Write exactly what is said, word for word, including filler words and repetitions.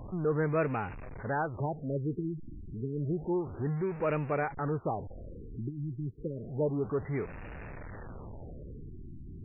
नोभेम्बरमा राजघाट नजिकै गान्धीको हिन्दू परम्परा अनुसार गरिएको थियो।